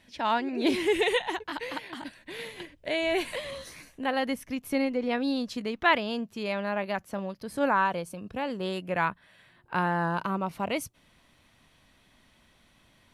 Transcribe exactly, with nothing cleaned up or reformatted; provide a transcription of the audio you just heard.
Ciogni. E dalla descrizione degli amici, dei parenti, è una ragazza molto solare, sempre allegra, uh, ama fare sport.